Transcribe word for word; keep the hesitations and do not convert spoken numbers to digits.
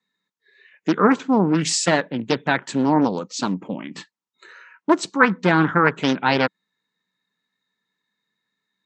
The Earth will reset and get back to normal at some point. Let's break down Hurricane Ida.